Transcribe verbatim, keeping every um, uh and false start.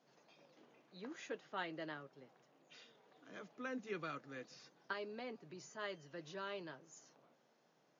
You should find an outlet. I have plenty of outlets. I meant besides vaginas.